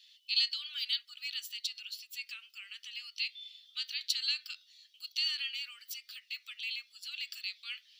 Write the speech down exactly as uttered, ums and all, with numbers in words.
गेल्या दोन महिन्यांपूर्वी रस्त्याच्या दुरुस्तीचे काम करण्यात आले होते. मात्र चलाक गुत्तेदाराने रोडचे खड्डे पडलेले बुजवले खरे, पण